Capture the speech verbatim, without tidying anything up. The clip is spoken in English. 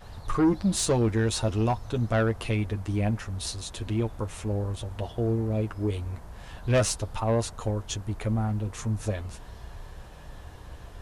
Prudent soldiers had locked and barricaded the entrances to the upper floors of the whole right wing, lest the palace court should be commanded from thence.